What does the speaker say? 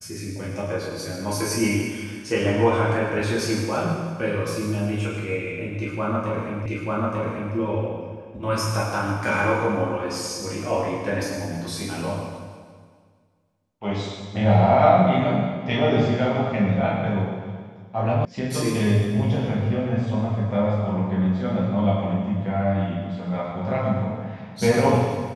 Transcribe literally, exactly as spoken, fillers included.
Sí, cincuenta pesos. O sea, no sé si, si allá en Oaxaca el precio es igual, pero sí me han dicho que en Tijuana, por ejemplo, no está tan caro como lo es ahori- ahorita en este momento Sinaloa. Pues mira, iba- te iba a decir algo general, pero hablando, siento Sí, que muchas regiones son afectadas por lo que mencionas, ¿no? La política y pues el narcotráfico. Pero sí.